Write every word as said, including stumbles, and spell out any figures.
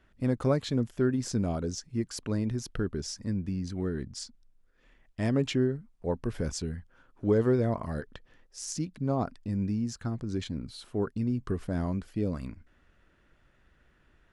In a collection of thirty sonatas, he explained his purpose in these words: "Amateur or professor, whoever thou art, seek not in these compositions for any profound feeling.